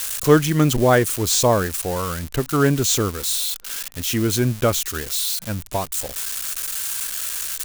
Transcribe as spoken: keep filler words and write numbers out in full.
clergyman's wife was sorry for her and took her into service, and she was industrious and thoughtful.